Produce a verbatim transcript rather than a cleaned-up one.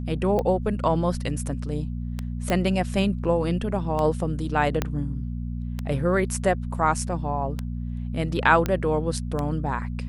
A door opened almost instantly, sending a faint glow into the hall from the lighted room. A hurried step crossed the hall, and the outer door was thrown back.